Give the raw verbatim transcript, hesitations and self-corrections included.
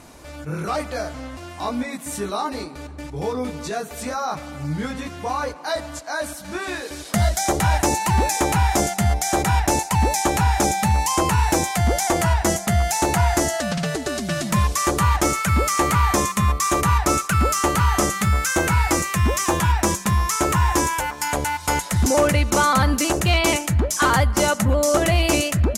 Writer Amit Silani, Bholu जैसिया, music by H S B. मोड़ी बांध के आज भोरे